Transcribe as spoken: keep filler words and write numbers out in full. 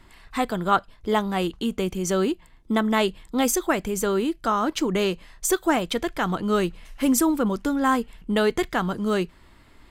hay còn gọi là Ngày Y tế Thế giới. Năm nay, Ngày Sức khỏe Thế giới có chủ đề Sức khỏe cho tất cả mọi người, hình dung về một tương lai nơi tất cả mọi người